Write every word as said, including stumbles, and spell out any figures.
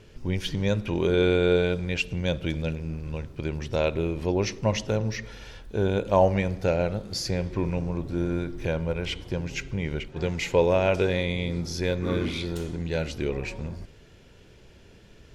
O investimento, neste momento, ainda não lhe podemos dar valores, porque nós estamos a aumentar sempre o número de câmaras que temos disponíveis. Podemos falar em dezenas de milhares de euros, não é?